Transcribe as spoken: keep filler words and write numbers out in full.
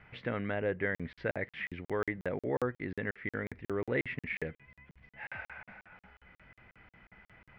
Stone Meta during sex. She's worried that work is interfering with your relationship.